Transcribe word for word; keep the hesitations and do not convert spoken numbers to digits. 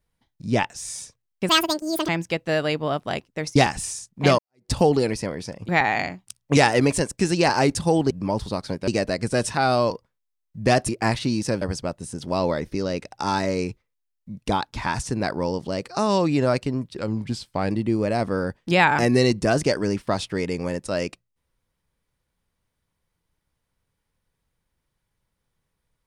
Yes. Because I also think you sometimes get the label of like there's yes. No, I totally understand what you're saying. Okay. Yeah, it makes sense because yeah, I totally multiple talks like that. I get that because that's how that's actually you said about this as well, where I feel like I got cast in that role of like, oh, you know, I can I'm just fine to do whatever. Yeah. And then it does get really frustrating when it's like